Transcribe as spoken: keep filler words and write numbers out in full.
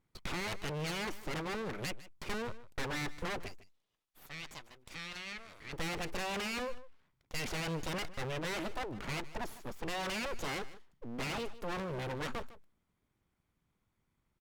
स्थातन्या सर्वं रिक्थम् अवाप्नोति। सा च वृद्धानां मातापितॄणां केषाञ्चन अविवाहितभ्रातृश्वशुराणां च दायित्वं निर्वहति।